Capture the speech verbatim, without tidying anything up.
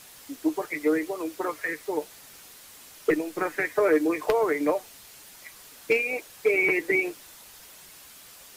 y tú porque yo vengo en un proceso, en un proceso de muy joven, ¿no? Y eh, de,